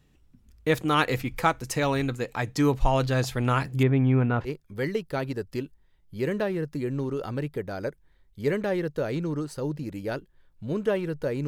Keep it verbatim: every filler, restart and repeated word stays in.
If not, if you caught the tail end of it, I do apologize for not giving you enough. வெள்ளை காகிதத்தில் இரண்டாயிரத்து எண்ணூறு அமெரிக்க dollar, இரண்டாயிரத்து ஐநூறு Saudi ரியால், மூன்றாயிரத்து ஐநூறு